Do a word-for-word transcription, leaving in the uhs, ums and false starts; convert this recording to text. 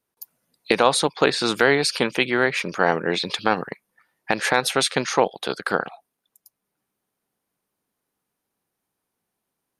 It also places various configuration parameters into memory, and transfers control to the kernel.